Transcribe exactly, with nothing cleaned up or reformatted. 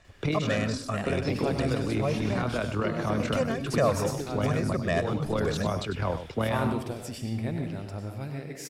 Patient man is unable but I think ultimately when you have that direct contract between health plan, like the employer-sponsored health plan. Durfte, als ich ihn kennengelernt habe, weil er